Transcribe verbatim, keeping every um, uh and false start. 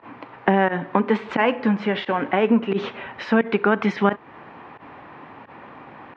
Äh, und das zeigt uns ja schon, eigentlich sollte Gottes Wort